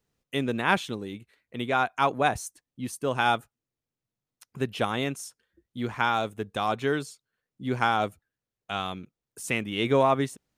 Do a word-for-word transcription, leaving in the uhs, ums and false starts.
in the National League. And you got out west, you still have the Giants, you have the Dodgers, you have um, San Diego, obviously,